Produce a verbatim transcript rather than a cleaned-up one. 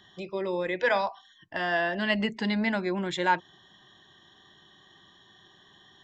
di colore, però eh, non è detto nemmeno che uno ce l'abbia